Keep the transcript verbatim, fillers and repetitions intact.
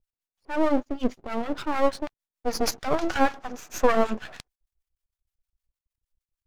Some of these stone houses use stone art from